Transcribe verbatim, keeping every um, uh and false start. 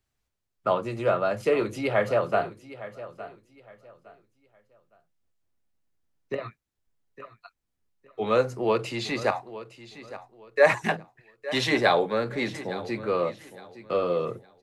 脑筋急转弯，先有鸡还是先有蛋？先有鸡还是先有蛋？先有我们我提示一下，我提示一下，我提示一下，我们可以从这个呃